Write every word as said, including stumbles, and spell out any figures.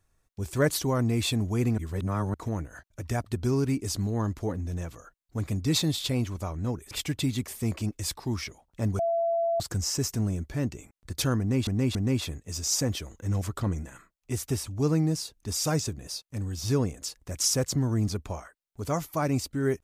With threats to our nation waiting right in our corner, adaptability is more important than ever. When conditions change without notice, strategic thinking is crucial. And with consistently impending, determination nation is essential in overcoming them. It's this willingness, decisiveness, and resilience that sets Marines apart. With our fighting spirit,